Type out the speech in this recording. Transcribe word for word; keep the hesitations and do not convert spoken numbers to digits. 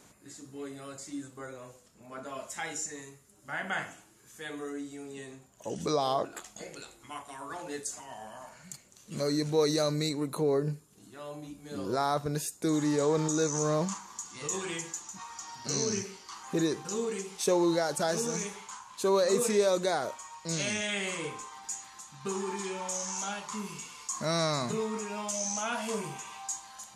This your boy Young Cheeseburger. My dog Tyson. Bye bye. Family reunion. Oh block. Macaroni tar. You know your boy Young Meat recording. Young Meat Mill. Live in the studio in the living room. Yeah. Booty. Booty. Mm. Hit it. Booty. Show what we got, Tyson. Booty. Show what Booty. A T L got. Mm. Hey. Booty on my dick. Uh. Booty on my head.